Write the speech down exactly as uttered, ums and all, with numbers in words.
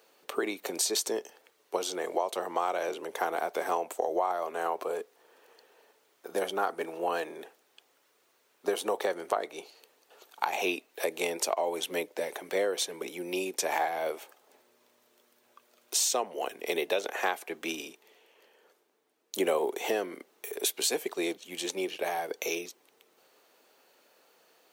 pretty consistent. What's his name? Walter Hamada has been kind of at the helm for a while now, but there's not been one. There's no Kevin Feige. I hate, again, to always make that comparison, but you need to have someone, and it doesn't have to be, you know, him specifically. You just needed to have a